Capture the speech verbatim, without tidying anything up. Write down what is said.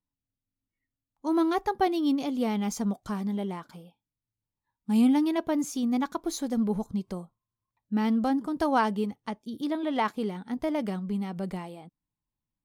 Umangat ang paningin ni Eliana sa mukha ng lalaki. Ngayon lang niya napansin na nakapusod ang buhok nito. Man bun kung tawagin at iilang lalaki lang ang talagang binabagayan.